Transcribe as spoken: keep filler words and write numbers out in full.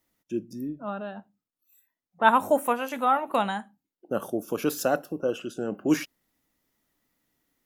جدی؟ آره. بها خفاشا چیکار میکنه؟ نه خفاشا سطح و تشخیص نمیدن، پشت